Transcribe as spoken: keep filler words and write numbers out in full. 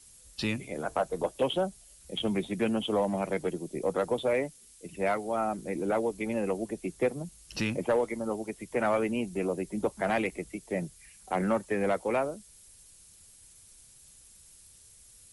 sí. que es la parte costosa, eso en principio no se lo vamos a repercutir. Otra cosa es ese agua, el, el agua que viene de los buques cisterna, sí. ese agua que viene de los buques cisterna va a venir de los distintos canales que existen al norte de la colada,